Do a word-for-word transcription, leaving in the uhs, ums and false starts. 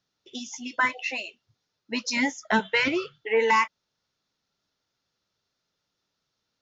easily by train, which is a very relaxed.